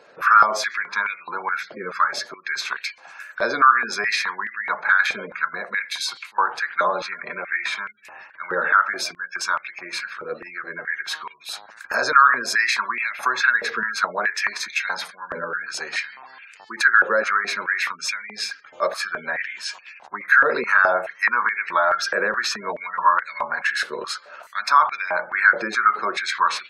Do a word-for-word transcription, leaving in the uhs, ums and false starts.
proud superintendent of Linwood Unified School District. As an organization, we bring a passion and commitment to support technology and innovation, and we are happy to submit this application for the League of Innovative Schools. As an organization, we have first-hand experience on what it takes to transform an organization. We took our graduation rates from the seventies up to the nineties. We currently have innovative labs at every single one of our elementary schools. On top of that, we have digital coaches who are